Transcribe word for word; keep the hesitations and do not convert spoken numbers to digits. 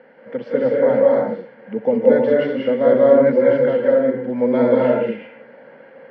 Terceira fase do complexo hospitalar de doenças cardiopulmonares